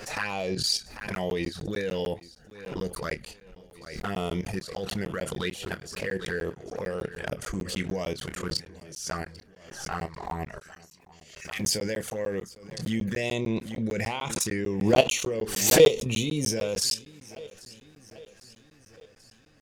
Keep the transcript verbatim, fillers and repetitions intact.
has and always will look like um, his ultimate revelation of his character, or of who he was, which was in his son um, on Earth. And so therefore, you then would have to retrofit Jesus